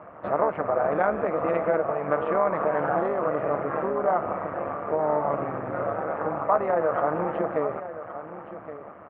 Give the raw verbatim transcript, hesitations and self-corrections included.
Desarrollo para adelante que tiene que ver con inversiones, con empleo, con infraestructura, con un par de los anuncios que...